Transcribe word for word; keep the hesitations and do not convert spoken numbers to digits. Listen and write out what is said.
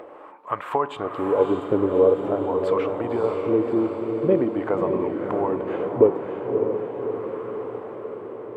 Unfortunately, I've been spending a lot of time on social media lately, maybe because I'm a little bored, but